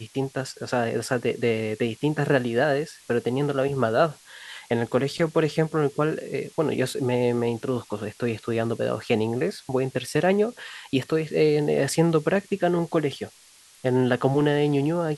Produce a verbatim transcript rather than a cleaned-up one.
distintas, o sea, o sea, de, de- de distintas realidades, pero teniendo la misma edad. En el colegio, por ejemplo, en el cual, eh, bueno, yo s- me, me introduzco, estoy estudiando pedagogía en inglés, voy en tercer año y estoy eh, en- haciendo práctica en un colegio, en la comuna de Ñuñoa,